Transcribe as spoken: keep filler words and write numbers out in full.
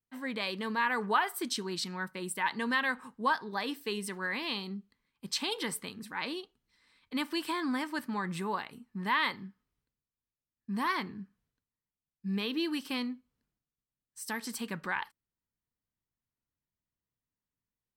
every day, no matter what situation we're faced at, no matter what life phase we're in, it changes things, right? And if we can live with more joy, then, then maybe we can start to take a breath.